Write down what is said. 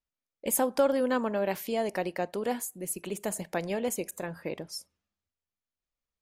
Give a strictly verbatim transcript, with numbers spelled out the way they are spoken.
Es autor de una monografía de caricaturas de ciclistas españoles y extranjeros.